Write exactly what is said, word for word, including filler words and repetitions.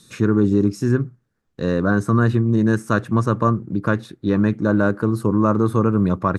aşırı beceriksizim. Ee, ben sana şimdi yine saçma sapan birkaç yemekle alakalı sorular da sorarım yapar